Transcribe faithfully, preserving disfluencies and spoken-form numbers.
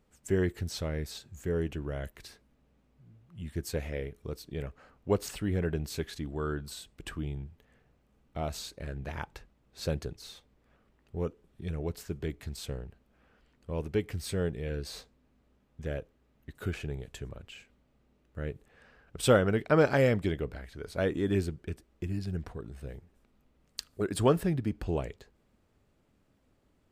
very concise, very direct. You could say, hey, let's, you know, what's three hundred sixty words between us and that sentence? What, you know, what's the big concern? Well, the big concern is that you're cushioning it too much, right? I'm sorry, I'm gonna, I'm, I am going to go back to this. I, it is a, it, it is an important thing. It's one thing to be polite.